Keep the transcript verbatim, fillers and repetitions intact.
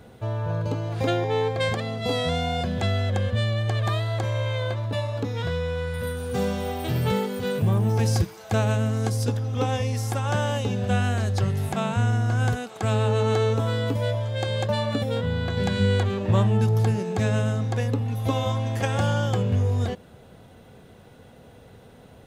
มองไปสุดตาสุดไกลสายตาจดฟ้ากรามองดูคลื่นงามเป็นฟองขาวนวล